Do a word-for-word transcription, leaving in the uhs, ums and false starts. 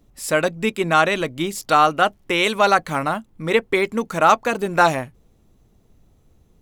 ਸੜਕ ਦੇ ਕਿਨਾਰੇ ਲੱਗੀ ਸਟਾਲ ਦਾ ਤੇਲ ਵਾਲਾ ਖਾਣਾ ਮੇਰੇ ਪੇਟ ਨੂੰ ਖ਼ਰਾਬ ਕਰ ਦਿੰਦਾ ਹੈ।